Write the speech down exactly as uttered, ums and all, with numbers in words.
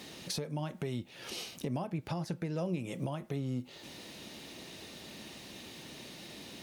So it might be, it might be part of belonging. It might be